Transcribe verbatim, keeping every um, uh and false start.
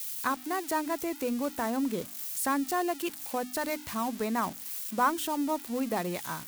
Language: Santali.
ᱟᱯᱱᱟᱨ ᱡᱟᱸᱜᱟᱛᱮ ᱛᱮᱸᱜᱳ ᱛᱟᱭᱚᱢ ᱜᱮ ᱥᱟᱧᱪᱟᱣ ᱞᱟᱹᱜᱤᱫ ᱠᱷᱚᱨᱪᱟ ᱨᱮ ᱴᱷᱟᱣ ᱵᱮᱱᱟᱣ ᱵᱟᱝ ᱥᱚᱢᱵᱷᱚᱵ ᱦᱩᱭ ᱫᱟᱲᱮᱭᱟᱜᱼᱟ ᱾